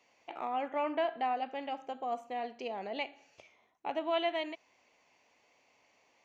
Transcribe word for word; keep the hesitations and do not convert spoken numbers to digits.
All-round development of the personality ആണ് അല്ലേ. അതുപോലെ തന്നെ